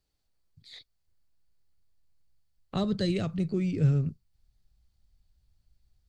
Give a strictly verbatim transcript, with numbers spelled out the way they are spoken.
आप बताइए आपने कोई अ